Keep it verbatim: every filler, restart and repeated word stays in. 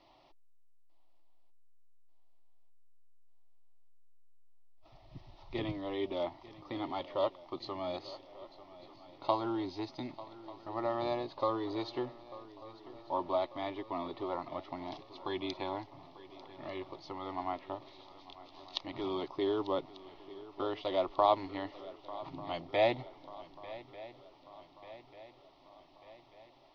Getting ready to clean up my truck, put some of this color resistant, or whatever that is, color resistor, or Black Magic, one of the two, I don't know which one yet, spray detailer. Getting ready to put some of them on my truck, make it a little bit clearer, but first I got a problem here. My bed